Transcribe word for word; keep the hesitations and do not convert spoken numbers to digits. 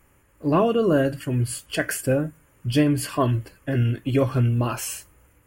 Lauda led from Scheckter, James Hunt and Jochen Mass.